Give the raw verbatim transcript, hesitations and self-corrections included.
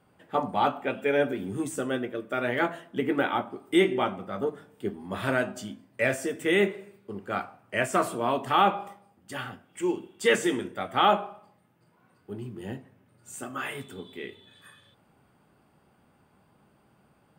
हम बात करते रहे तो यूं ही समय निकलता रहेगा, लेकिन मैं आपको एक बात बता दूं कि महाराज जी ऐसे थे, उनका ऐसा स्वभाव था, जहां जो जैसे मिलता था उन्हीं में समाहित होके